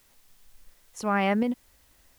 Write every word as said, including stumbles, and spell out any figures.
So I am in